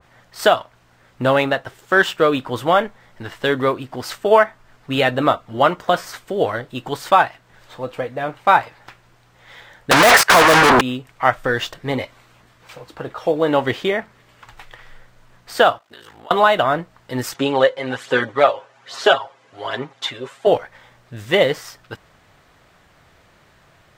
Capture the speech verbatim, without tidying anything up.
So, knowing that the first row equals one and the third row equals four, we add them up. one plus four equals five. So let's write down five. The next column will be our first minute. So let's put a colon over here. So, there's one light on, and it's being lit in the third row. So, one, two, four. This, the